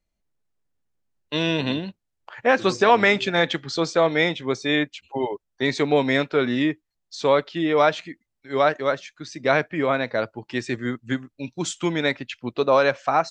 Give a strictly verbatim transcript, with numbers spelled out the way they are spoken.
Uhum. É, socialmente, né? Tipo, socialmente, você, tipo, tem seu momento ali. Só que eu acho que eu, a- eu acho que o cigarro é pior, né, cara? Porque você vive, vive um costume, né? Que, tipo, toda hora é fácil.